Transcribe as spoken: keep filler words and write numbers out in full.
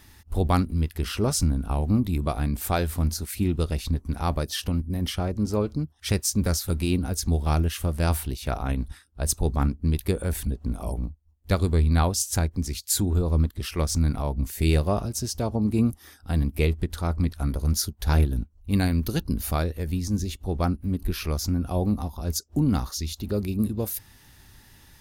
Probanden mit geschlossenen Augen, die über einen Fall von zu viel berechneten Arbeitsstunden entscheiden sollten, schätzten das Vergehen als moralisch verwerflicher ein als Probanden mit geöffneten Augen. Darüber hinaus zeigten sich Zuhörer mit geschlossenen Augen fairer, als es darum ging, einen Geldbetrag mit anderen zu teilen. In einem dritten Fall erwiesen sich Probanden mit geschlossenen Augen auch als unnachsichtiger gegenüber